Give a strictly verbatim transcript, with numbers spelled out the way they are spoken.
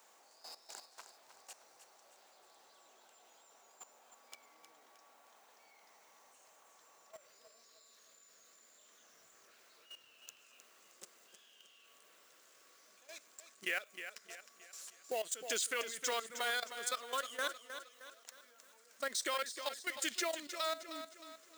Yeah, yeah, yeah, yeah. Well, so just film you driving the way out. Is that all right? Yeah. Thanks, guys. I'll speak to John. Um,